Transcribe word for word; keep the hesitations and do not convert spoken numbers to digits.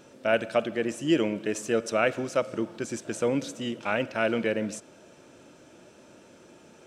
Bei der Kategorisierung des C O zwei Fußabdrucks ist besonders die Einteilung der Emissionen